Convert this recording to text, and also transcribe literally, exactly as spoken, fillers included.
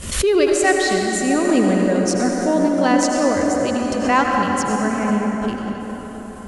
Few exceptions, the only windows are folding glass doors leading to balconies overhanging the peak.